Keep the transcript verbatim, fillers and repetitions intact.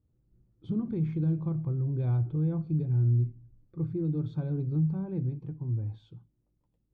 Sono pesci dal corpo allungato e occhi grandi, profilo dorsale orizzontale e ventre convesso.